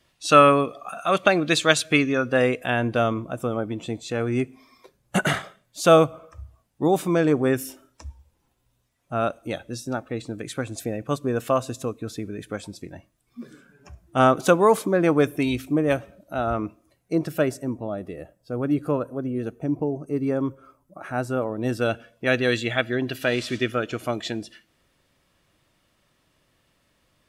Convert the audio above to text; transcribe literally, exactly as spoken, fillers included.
So I was playing with this recipe the other day, and um, I thought it might be interesting to share with you. So we're all familiar with, uh, yeah, this is an application of Expressions Fine, possibly the fastest talk you'll see with Expressions Fine. Uh, so we're all familiar with the familiar um, interface impl idea. So whether you call it, whether you use a pimple idiom, or hazza, or an izza, the idea is you have your interface with your virtual functions.